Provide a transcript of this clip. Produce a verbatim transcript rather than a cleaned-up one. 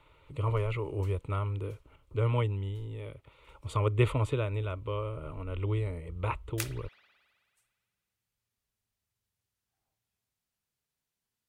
grand voyage au, au Vietnam de, d'un mois et demi. Euh, on s'en va défoncer l'année là-bas. On a loué un bateau.